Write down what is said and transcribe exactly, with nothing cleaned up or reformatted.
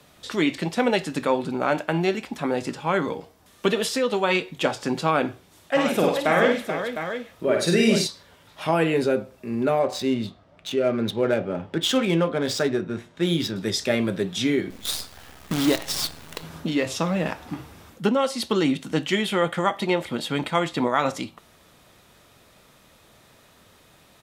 Greed contaminated the Golden Land and nearly contaminated Hyrule, but it was sealed away just in time. Any right, thoughts, Barry? Barry? Barry? Right, so these Hylians are Nazis, Germans, whatever, but surely you're not going to say that the thieves of this game are the Jews? Yes. Yes, I am. The Nazis believed that the Jews were a corrupting influence who encouraged immorality,